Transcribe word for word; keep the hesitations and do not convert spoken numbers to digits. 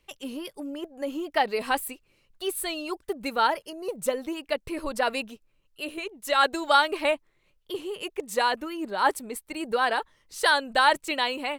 ਇਹ ਉਮੀਦ ਨਹੀਂ ਕਰ ਰਿਹਾ ਸੀ ਕੀ ਸੰਯੁਕਤ ਦੀਵਾਰ ਇੰਨੀ ਜਲਦੀ ਇਕੱਠੇ ਹੋ ਜਾਵੇਗੀ। ਇਹ ਜਾਦੂ ਵਾਂਗ ਹੈ! ਇਹ ਇੱਕ ਜਾਦੂਈ ਰਾਜ ਮਿਸਤਰੀ ਦੁਆਰਾ ਸ਼ਾਨਦਾਰ ਚਿਣਾਈ ਹੈ।